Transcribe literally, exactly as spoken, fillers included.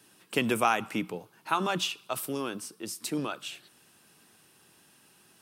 can divide people? How much affluence is too much?